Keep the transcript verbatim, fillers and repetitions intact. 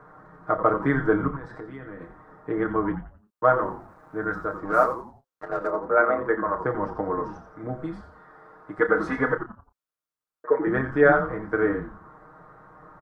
a partir del lunes que viene en el movimiento urbano de nuestra ciudad, que popularmente conocemos como los MUPIs, y que persiguen convivencia entre